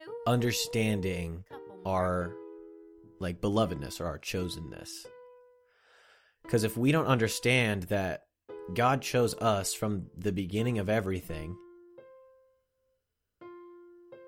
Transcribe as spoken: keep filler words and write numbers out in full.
understanding our like belovedness or our chosenness. Because if we don't understand that God chose us from the beginning of everything,